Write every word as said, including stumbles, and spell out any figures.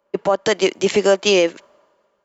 reported di~ difficulty with